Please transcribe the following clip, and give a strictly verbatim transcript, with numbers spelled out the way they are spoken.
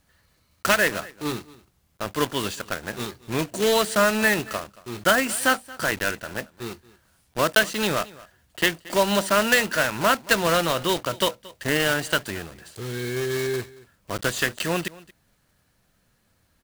彼が、うん、あプロポーズした彼ね、うん、向こうさんねんかん、うん、大作界であるため、うん、私には結婚もさんねんかん待ってもらうのはどうかと提案したというのです。へー。私は基本的に